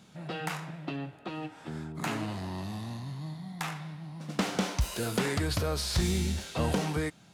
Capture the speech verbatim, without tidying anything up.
Der Weg ist das Ziel, auch um Weg